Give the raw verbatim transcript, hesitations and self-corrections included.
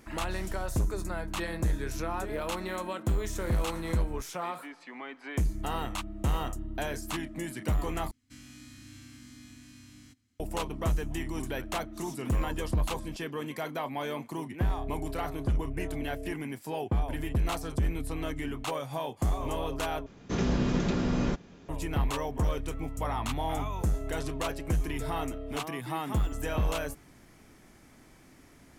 Маленькая сука знает, где они лежат. Я у нее во рту, еще я у нее в ушах. А, а, эй, street music, как он нахуй. Фроды, брат, я двигаюсь, блядь, как крузер. Не найдешь лохов, ничей, бро, никогда в моем круге. Могу трахнуть любой бит, у меня фирменный флоу. При виде нас раздвинутся ноги любой хоу. Молодая крути нам роу, бро, и тут мы в парамон. Каждый братик на три хана, на три хана. Сделал эс